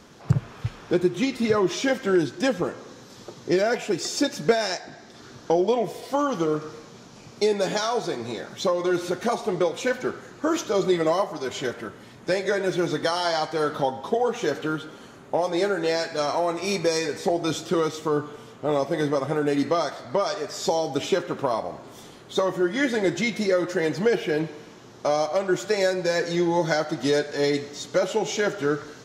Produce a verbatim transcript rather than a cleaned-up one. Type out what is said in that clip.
that the G T O shifter is different. It actually sits back a little further in the housing here. So there's a custom built shifter. Hurst doesn't even offer this shifter. Thank goodness there's a guy out there called Core Shifters on the internet, uh, on eBay, that sold this to us for, I don't know, I think it was about a hundred eighty bucks, but it solved the shifter problem. So if you're using a G T O transmission, uh, understand that you will have to get a special shifter